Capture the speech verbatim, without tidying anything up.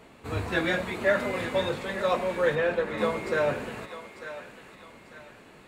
But uh, we have to be careful when you pull the strings off overhead that we don't uh,